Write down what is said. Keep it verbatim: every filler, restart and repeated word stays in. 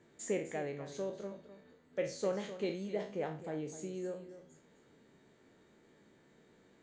cerca de nosotros, personas queridas que han fallecido.